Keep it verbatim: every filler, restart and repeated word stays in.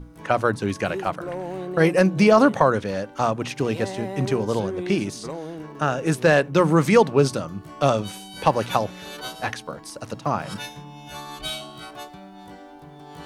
covered, so he's got it covered, right? And the other part of it, uh, which Julia gets to, into a little in the piece, uh, is that the revealed wisdom of public health experts at the time